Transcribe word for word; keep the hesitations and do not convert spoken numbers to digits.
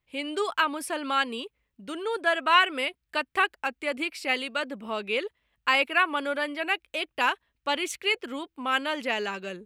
हिन्दू आ मुसलमानी दुनू दरबारमे कत्थक अत्यधिक शैलीबद्ध भऽ गेल आ एकरा मनोरञ्जनक एकटा परिष्कृत रूप मानल जाय लागल।